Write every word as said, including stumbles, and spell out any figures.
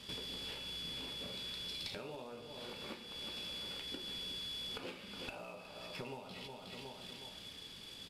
Come on. Uh, come on, come on, come on, come on.